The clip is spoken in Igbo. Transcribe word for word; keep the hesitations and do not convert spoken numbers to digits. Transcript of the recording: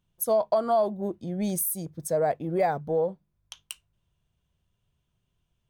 Tọọ ọnụọgụ iri isii pụtara iri abụọ.